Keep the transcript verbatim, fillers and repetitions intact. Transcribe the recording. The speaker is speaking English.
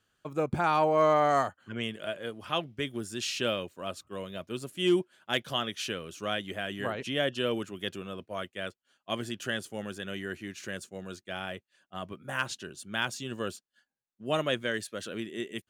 of the power. I mean, uh, how big was this show for us growing up? There was a few iconic shows, right? You had your right. G I. Joe, which we'll get to another podcast. Obviously, Transformers. I know you're a huge Transformers guy, uh, but Masters, Master Universe, one of my very special. I mean, it, it